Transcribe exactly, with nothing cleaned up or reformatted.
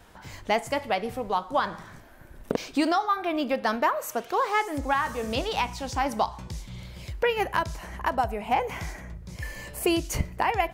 Let's get ready for block one. You no longer need your dumbbells, but go ahead and grab your mini exercise ball. Bring it up above your head, feet direct